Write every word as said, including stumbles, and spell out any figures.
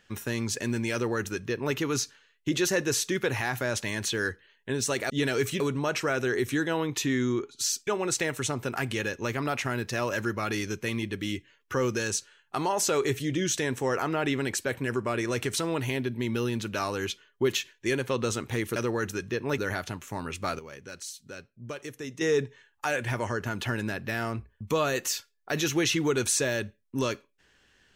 things and then the other words that didn't. Like it was, he just had this stupid half-assed answer. And it's like, you know, if you would much rather, if you're going to, you don't want to stand for something, I get it. Like, I'm not trying to tell everybody that they need to be pro this. I'm also, if you do stand for it, I'm not even expecting everybody, like if someone handed me millions of dollars, which the N F L doesn't pay for, other words that didn't, like their halftime performers, by the way, that's that. But if they did, I'd have a hard time turning that down. But I just wish he would have said, look,